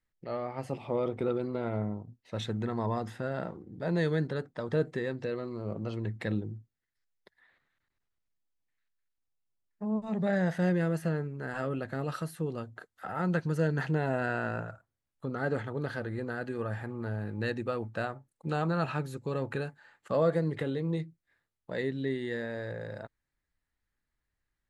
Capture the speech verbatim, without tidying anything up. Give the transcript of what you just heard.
اه حصل حوار كده بينا فشدنا مع بعض، فبقالنا يومين تلات أو تلات أيام تقريبا ما قعدناش بنتكلم. حوار بقى فاهم يعني، مثلا هقول لك أنا ألخصه لك. عندك مثلا إن إحنا كنا عادي، وإحنا كنا خارجين عادي ورايحين النادي بقى وبتاع، كنا عاملين على حجز كورة وكده. فهو كان مكلمني وقايل لي